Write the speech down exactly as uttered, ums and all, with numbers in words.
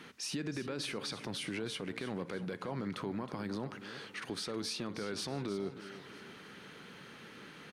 S'il y a des débats sur certains sujets sur lesquels on ne va pas être d'accord, même toi ou moi par exemple, je trouve ça aussi intéressant de...